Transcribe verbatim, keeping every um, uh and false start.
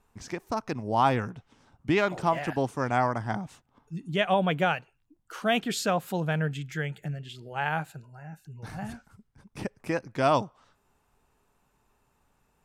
Get fucking wired. Be uncomfortable oh, yeah. for an hour and a half. Yeah. Oh my God. Crank yourself full of energy drink and then just laugh and laugh and laugh. get, get, go.